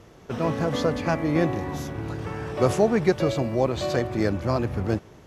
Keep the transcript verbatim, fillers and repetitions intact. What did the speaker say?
Don't have such happy endings. Before we get to some water safety and drowning prevention,